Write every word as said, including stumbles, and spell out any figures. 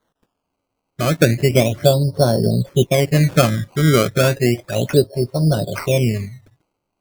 毛粉制造商在容器包装上涂抹标记条质配方奶的说明。